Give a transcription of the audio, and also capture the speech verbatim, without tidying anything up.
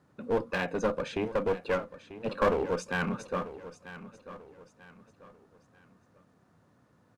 Ott állt az apa sétabotja, egy karóhoz támasztva.